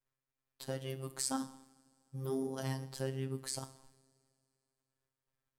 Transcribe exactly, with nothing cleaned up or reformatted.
tørrbuksa, nå en tørrbuksa.